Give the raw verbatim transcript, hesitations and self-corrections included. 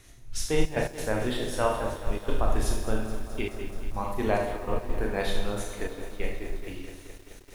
Spain has established itself as a committed participant in multilateral international security activities.